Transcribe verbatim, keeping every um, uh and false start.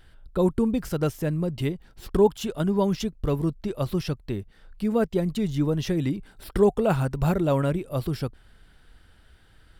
कौटुंबिक सदस्यांमध्ये स्ट्रोकची अनुवांशिक प्रवृत्ती असू शकते किंवा त्यांची जीवनशैली स्ट्रोकला हातभार लावणारी असू शकते.